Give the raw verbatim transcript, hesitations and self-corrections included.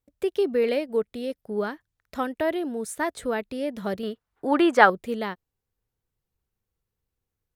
ଏତିକିବେଳେ ଗୋଟିଏ କୁଆ, ଥଣ୍ଟରେ ମୂଷାଛୁଆଟିଏ ଧରି ଉଡ଼ି ଯାଉଥିଲା ।